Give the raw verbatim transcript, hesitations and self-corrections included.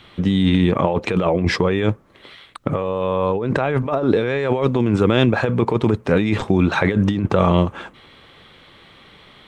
دي اقعد كده اعوم شويه. آه وانت عارف بقى القرايه برضه من زمان بحب كتب التاريخ والحاجات دي. انت